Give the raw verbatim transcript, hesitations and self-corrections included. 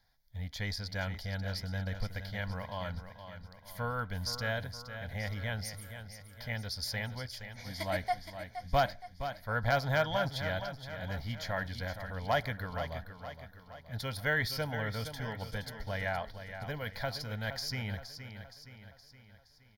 And he chases down Candace, and then they put the camera on Ferb instead, and he hands Candace a sandwich. He's like, but Ferb hasn't had lunch yet, and then he charges after her like a gorilla. And so it's very similar, those two little bits play out. But then when it cuts to the next scene,